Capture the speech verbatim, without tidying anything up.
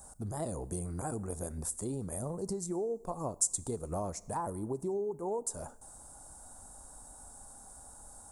The male being nobler than the female, it is your part to give a large dowry with your daughter.